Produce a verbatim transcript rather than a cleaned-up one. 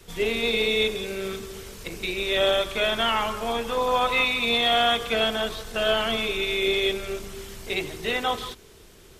إياك نعبد وإياك نستعين اهدنا